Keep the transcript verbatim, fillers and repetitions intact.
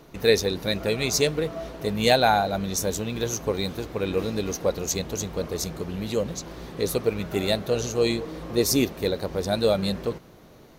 El treinta y uno de diciembre tenía la, la Administración de Ingresos Corrientes por el orden de los cuatrocientos cincuenta y cinco mil millones. Esto permitiría entonces hoy decir que la capacidad de endeudamiento